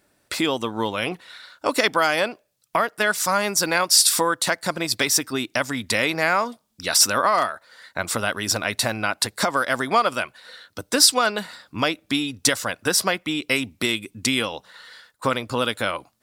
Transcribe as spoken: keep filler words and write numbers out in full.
appeal the ruling. Okay, Brian, aren't there fines announced for tech companies basically every day now? Yes, there are. And for that reason, I tend not to cover every one of them. But this one might be different. This might be a big deal. Quoting Politico,